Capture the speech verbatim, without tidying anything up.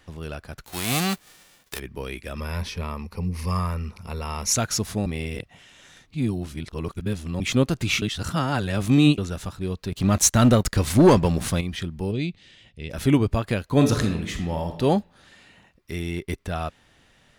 עברי להקת קווין. דויד בוי גם היה שם, כמובן, על הסקסופון יהיו וילטרו לוקבבנו. משנות התשעים שכה, להבמי, זה הפך להיות כמעט סטנדרט קבוע במופעים של בוי. אפילו בפארק הירקון זכינו לשמוע אותו. את